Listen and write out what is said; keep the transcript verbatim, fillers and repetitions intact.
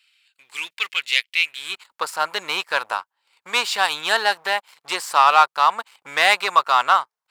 Group प्रोजैक्टें गी पसंद नेईं करदा। म्हेशा इ'यां लगदा ऐ जे सारा कम्म में गै मकाना।